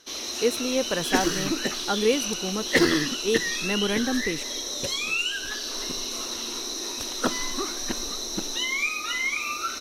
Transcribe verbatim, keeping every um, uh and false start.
اس لیے پرساد نے انگریز حکومت کو ایک میمورنڈم پیش